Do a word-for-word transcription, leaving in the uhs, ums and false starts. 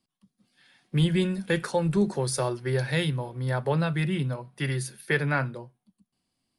Mi vin rekondukos al via hejmo, mia bona virino, diris Fernando.